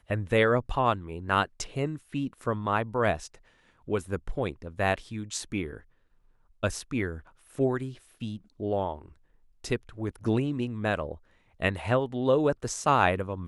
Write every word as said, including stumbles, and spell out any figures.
and there upon me, not ten feet from my breast, was the point of that huge spear, a spear forty feet long, tipped with gleaming metal, and held low at the side of a